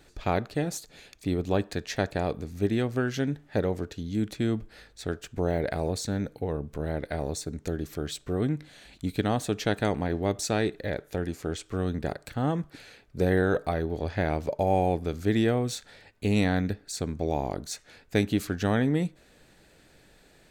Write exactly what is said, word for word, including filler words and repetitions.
podcast. If you would like to check out the video version, head over to YouTube, search Brad Allison or Brad Allison thirty-first Brewing. You can also check out my website at thirty-first brewing dot com. There I will have all the videos and some blogs. Thank you for joining me.